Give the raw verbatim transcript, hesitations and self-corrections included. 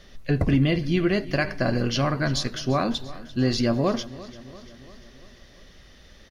El primer llibre tracta dels òrgans sexuals, les llavors